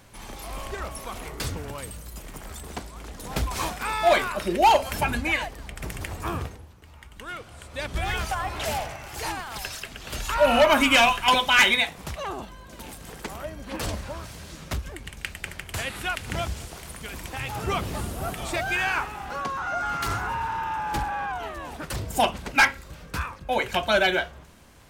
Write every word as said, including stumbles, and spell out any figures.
You're a fucking toy. โอ้ยโอ้โหฟันอย่างนี้โอ้โหมาทีเดียวเอาเราตายอย่างนี้เนี่ยHeads up, Brooks. Gonna tag Brooks. Check it out. สดนักโอ้ยเคาน์เตอร์ได้ด้วย